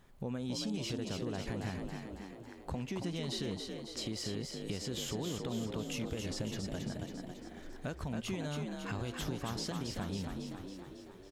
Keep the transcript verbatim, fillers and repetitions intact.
我们以心理学的角度来看看，恐惧这件事其实也是所有动物都具备的生存本能，而恐惧呢，还会触发生理反应。